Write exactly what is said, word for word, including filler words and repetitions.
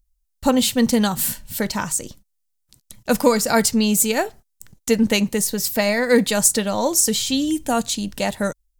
punishment enough for Tassie. Of course, Artemisia didn't think this was fair or just at all, so she thought she'd get her